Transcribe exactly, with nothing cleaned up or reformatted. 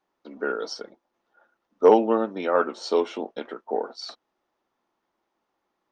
Embarrassing. Go learn the art of social intercourse.